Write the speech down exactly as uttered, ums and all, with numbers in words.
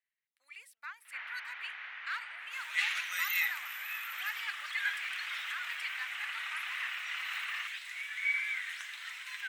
Police ᱵᱟᱝ ᱥᱮᱴᱮᱨᱚᱜ ᱫᱷᱟᱹᱵᱤᱡ ᱟᱢ ᱩᱱᱤᱭᱟᱜ ᱚᱯᱟᱨᱮᱥᱚᱱ ᱵᱟᱢ ᱠᱚᱨᱟᱣᱟ᱾ ᱱᱚᱣᱟ ᱨᱮᱭᱟᱜ ᱚᱡᱮ ᱫᱚ ᱪᱮᱫ? ᱟᱢ ᱫᱚ ᱪᱮᱫ ᱰᱟᱠᱛᱟᱨ ᱫᱚᱢ ᱵᱟᱝ ᱠᱟᱱᱟ?